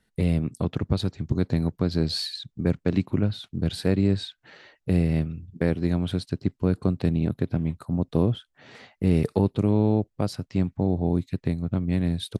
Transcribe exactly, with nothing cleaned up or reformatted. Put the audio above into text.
Em, otro pasatiempo que tengo pues es ver películas, ver series, em, ver digamos este tipo de contenido que también como todos. Eh, otro pasatiempo o hobby que tengo también es